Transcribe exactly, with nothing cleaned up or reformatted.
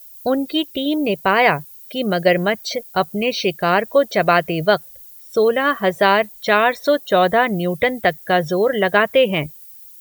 उनकी टीम ने पाया, कि मगरमच्छ अपने शिकार को चबाते वक्त, सोलह हजार चार सौ चौदह न्यूटन तक का ज़ोर लगाते हैं.